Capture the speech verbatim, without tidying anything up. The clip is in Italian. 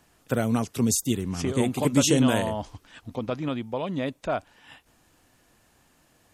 tra un altro mestiere, immagino. Sì, che, un, che contadino, vicenda è? Un contadino di Bolognetta